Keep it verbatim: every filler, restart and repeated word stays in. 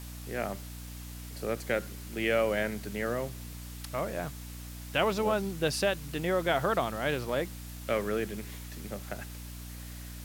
Yeah. So that's got Leo and De Niro. Oh, yeah. That was the one, the set De Niro got hurt on, right? His leg? Oh, really? Didn't, didn't know that.